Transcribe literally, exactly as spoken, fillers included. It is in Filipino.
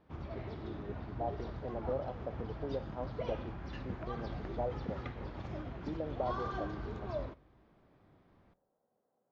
Si dating senador at kasalukuyang House Deputy Speaker na si Sal Crespo bilang bagong Pangulo.